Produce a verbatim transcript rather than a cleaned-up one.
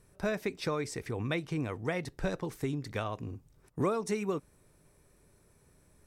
Perfect choice if you're making a red-purple themed garden. Royalty will